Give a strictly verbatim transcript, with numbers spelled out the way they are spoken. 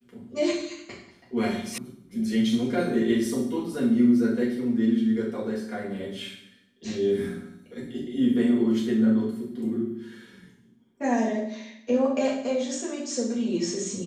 Ué, gente nunca... Eles são todos amigos, até que um deles liga a tal da Skynet e, e vem o Exterminador do Futuro. Cara, eu, é, é justamente sobre isso, assim.